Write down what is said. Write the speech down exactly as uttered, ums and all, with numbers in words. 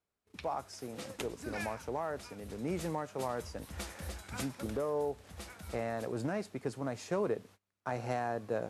Boxing, Filipino martial arts, and Indonesian martial arts, and Jeet Kune Do. And it was nice because when I showed it, I had uh,